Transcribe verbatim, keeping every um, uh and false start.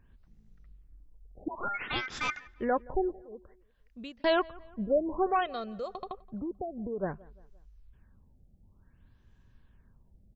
লক্ষণ সুখ, বিধায়ক ব্রহ্মময় নন্দ, দীপক বেরা।